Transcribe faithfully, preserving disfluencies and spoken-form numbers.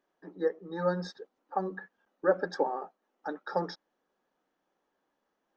yet nuanced punk repertoire and controversial